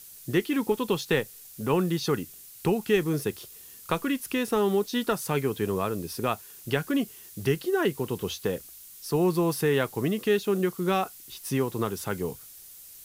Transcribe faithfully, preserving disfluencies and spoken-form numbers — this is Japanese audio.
できることとして論理処理、統計分析、確率計算を用いた作業というのがあるんですが、逆にできないこととして創造性やコミュニケーション力が必要となる作業、